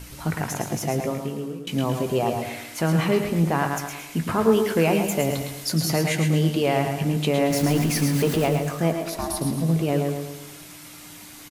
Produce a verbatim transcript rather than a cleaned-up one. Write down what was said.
podcast episode or the original video. So I'm hoping that you probably created some social media images, maybe some video clips, some audio